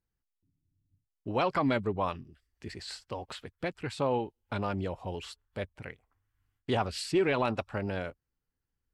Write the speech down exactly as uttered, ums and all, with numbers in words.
Welcome everyone. This is Talks with Petri Show, and I'm your host, Petri. We have a serial entrepreneur